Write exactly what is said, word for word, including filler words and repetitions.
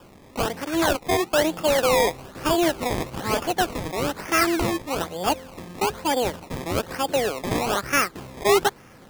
การพัฒนาเครื่องฟื้นฟูให้มีผลพอที่จะสามารถข้ามบ้านขนาดเล็กเพื่อคนสามารถเข้าไปอยู่ได้แล้วค่ะ